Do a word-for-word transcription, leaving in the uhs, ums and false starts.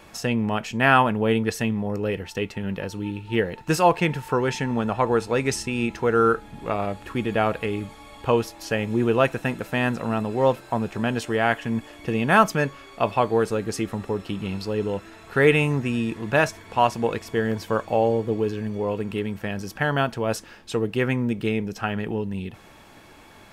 saying much now and waiting to say more later. Stay tuned as we hear it. This all came to fruition when the Hogwarts Legacy Twitter uh, tweeted out a post saying, "We would like to thank the fans around the world on the tremendous reaction to the announcement of Hogwarts Legacy from Portkey Games label. Creating the best possible experience for all the Wizarding world and gaming fans is paramount to us, so we're giving the game the time it will need."